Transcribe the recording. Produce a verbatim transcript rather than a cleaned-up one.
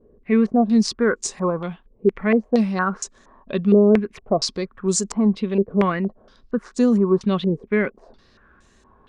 He was not in spirits, however. He praised the house, admired its prospect, was attentive and kind, but still he was not in spirits.